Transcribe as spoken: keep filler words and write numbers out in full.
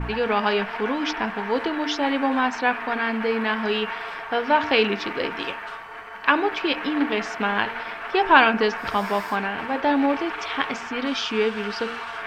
دیگه راه‌های فروش، تفاوت مشتری با مصرف کننده نهایی و خیلی چیزای دیگه. اما توی این قسمت یه پرانتز میخوام وا کنم و در مورد تأثیر شیوع ویروس